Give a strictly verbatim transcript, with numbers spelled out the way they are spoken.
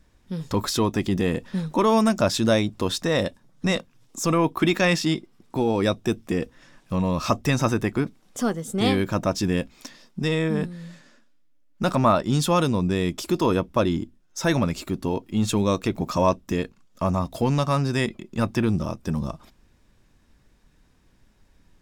特徴的で、うん、これをなんか主題としてね、それを繰り返しこうやってってあの発展させていくっていう形で、で、うん、なんかまあ印象あるので聞くとやっぱり最後まで聞くと印象が結構変わって、あなこんな感じでやってるんだっていうのが